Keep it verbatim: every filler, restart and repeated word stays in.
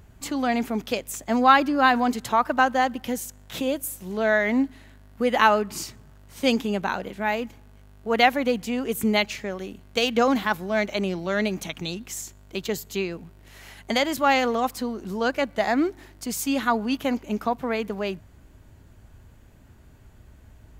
to learning from kids. And why do I want to talk about that? Because kids learn without thinking about it, right? Whatever they do, it's naturally. They don't have learned any learning techniques. They just do. And that is why I love to look at them to see how we can incorporate the way